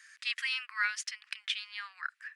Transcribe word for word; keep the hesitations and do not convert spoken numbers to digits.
Deeply engrossed in congenial work.